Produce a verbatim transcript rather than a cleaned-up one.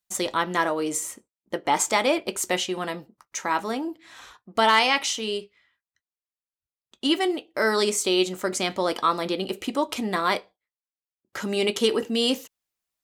I'm not always the best at it, especially when I'm traveling, but I actually, even early stage, and for example, like online dating, if people cannot communicate with me